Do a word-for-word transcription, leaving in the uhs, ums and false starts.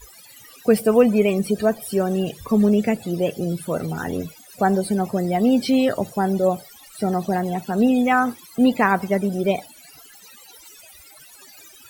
Questo vuol dire in situazioni comunicative informali, quando sono con gli amici o quando sono con la mia famiglia, mi capita di dire